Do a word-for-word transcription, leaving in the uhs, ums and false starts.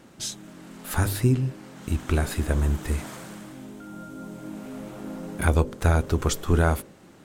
fácil y plácidamente. Adopta tu postura